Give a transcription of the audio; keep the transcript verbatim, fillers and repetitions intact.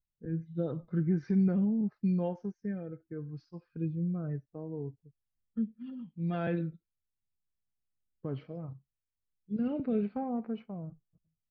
Exa- Porque senão, nossa senhora, filho, eu vou sofrer demais, tá louco. Mas, pode falar. Não, pode falar, pode falar.